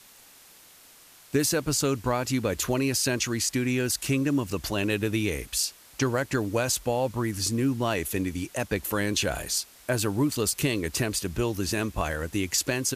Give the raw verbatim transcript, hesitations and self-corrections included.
This episode brought to you by twentieth Century Studios' Kingdom of the Planet of the Apes. Director Wes Ball breathes new life into the epic franchise as a ruthless king attempts to build his empire at the expense of